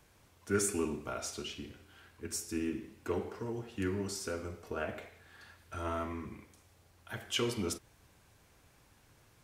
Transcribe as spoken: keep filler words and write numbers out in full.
this little bastard here. It's the GoPro Hero seven Black. Um, I've chosen this